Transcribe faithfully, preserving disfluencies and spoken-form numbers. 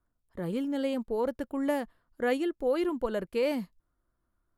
ரயில் நிலையம் போறதுக்குள்ள ரயில் போயிரும் போல இருக்கே.